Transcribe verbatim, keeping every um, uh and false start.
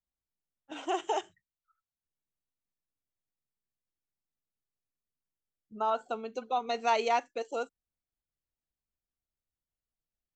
Nossa, muito bom. Mas aí as pessoas